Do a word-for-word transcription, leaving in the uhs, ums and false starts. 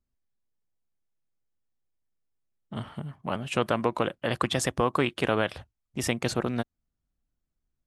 Ajá. Bueno, yo tampoco la la escuché hace poco y quiero verla. Dicen que es sobre una...